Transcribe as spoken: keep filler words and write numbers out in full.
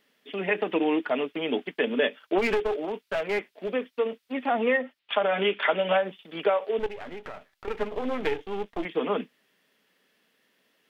해서 들어올 가능성이 높기 때문에 오히려 더 오장의 고백성 이상의 탈환이 가능한 시기가 오늘이 아닐까. 그렇다면 오늘 매수 포지션은